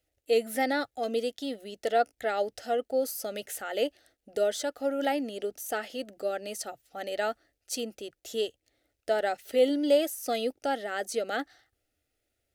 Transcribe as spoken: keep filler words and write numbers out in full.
एकजना अमेरिकी वितरक क्राउथरको समीक्षाले दर्शकहरूलाई निरुत्साहित गर्नेछ भनेर चिन्तित थिए, तर फिल्मले संयुक्त राज्यमा